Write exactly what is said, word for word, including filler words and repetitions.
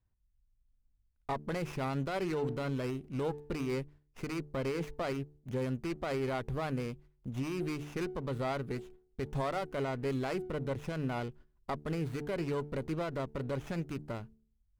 ਆਪਣੇ ਸ਼ਾਨਦਾਰ ਯੋਗਦਾਨ ਲਈ ਲੋਕਪ੍ਰਿਯ ਸ਼੍ਰੀ ਪਰੇਸ਼ ਭਾਈ ਜਯੰਤੀ ਭਾਈ ਰਾਠਵਾ ਨੇ ਜੀ ਵੀਹ ਸ਼ਿਲਪ ਬਾਜ਼ਾਰ ਵਿੱਚ ਪਿਥੌਰਾ ਕਲਾ ਦੇ ਲਾਈਵ ਪ੍ਰਦਰਸ਼ਨ ਨਾਲ ਆਪਣੀ ਜ਼ਿਕਰਯੋਗ ਪ੍ਰਤਿਭਾ ਦਾ ਪ੍ਰਦਰਸ਼ਨ ਕੀਤਾ।